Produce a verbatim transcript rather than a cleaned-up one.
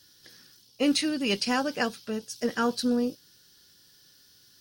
into the Italic alphabets and ultimately